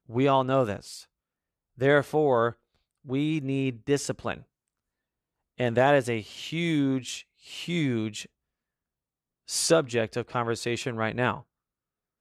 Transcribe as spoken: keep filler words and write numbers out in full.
We all know this. Therefore, we need discipline. And that is a huge, huge subject of conversation right now.